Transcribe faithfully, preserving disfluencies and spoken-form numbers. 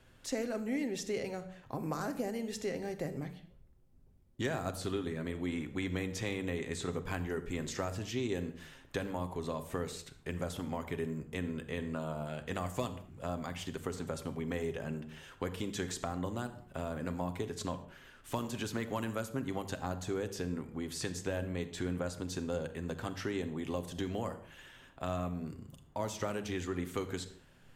tale om nye investeringer, og meget gerne investeringer i Danmark. Yeah, absolutely. I mean, we, we maintain a, a sort of a pan-European strategy, and Denmark was our first investment market in in in uh, in our fund. Um, actually, the first investment we made, and we're keen to expand on that uh, in a market. It's not fun to just make one investment. You want to add to it, and we've since then made two investments in the in the country, and we'd love to do more. Um, our strategy is really focused